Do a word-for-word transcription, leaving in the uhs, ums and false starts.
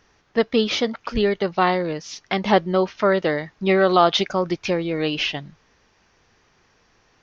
The patient cleared the virus and had no further neurological deterioration.